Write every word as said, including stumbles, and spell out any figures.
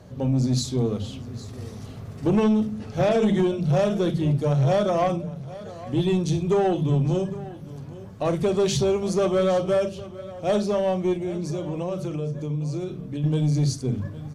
yapmamızı istiyorlar. Bunun her gün, her dakika, her an bilincinde olduğumu, arkadaşlarımızla beraber her zaman birbirimize bunu hatırlattığımızı bilmenizi isterim.